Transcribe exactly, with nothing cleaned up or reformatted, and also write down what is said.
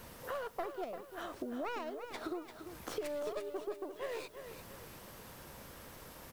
Okay, one, two,